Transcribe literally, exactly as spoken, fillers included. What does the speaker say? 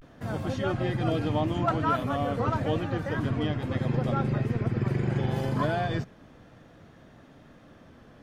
तो खुशी होती है कि नौजवानों को जो है ना कुछ पॉजिटिव सरगर्मियाँ करने का मौका मिलता है। तो मैं इस